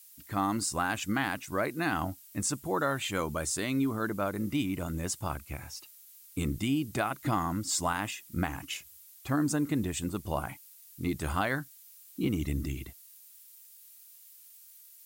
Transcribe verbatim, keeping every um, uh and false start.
com slash match right now and support our show by saying you heard about Indeed on this podcast. Indeed.com slash match. Terms and conditions apply. Need to hire? You need Indeed.